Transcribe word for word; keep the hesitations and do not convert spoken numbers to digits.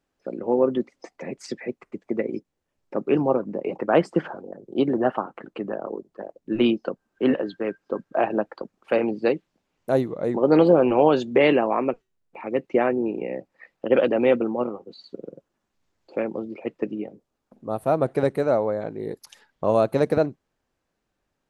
فاللي هو برضه تحس بحته كده ايه، طب ايه المرض ده يعني، تبقى عايز تفهم يعني ايه اللي دفعك لكده، او انت ليه، طب ايه الاسباب، طب اهلك، طب فاهم ازاي. ايوه ايوه. بغض النظر ان هو زباله وعمل حاجات يعني آه، غير ادميه بالمره، بس فاهم قصدي الحته دي يعني. ما فاهمك كده كده، هو يعني هو كده كده